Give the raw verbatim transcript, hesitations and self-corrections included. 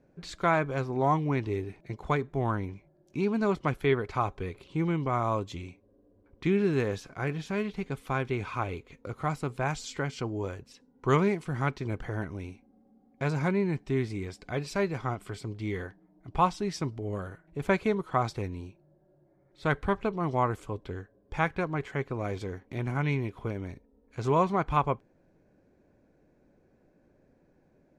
describe as long-winded and quite boring, even though it's my favorite topic, human biology. Due to this, I decided to take a five-day hike across a vast stretch of woods, brilliant for hunting apparently. As a hunting enthusiast, I decided to hunt for some deer, and possibly some boar, if I came across any. So I prepped up my water filter, packed up my tranquilizer and hunting equipment, as well as my pop-up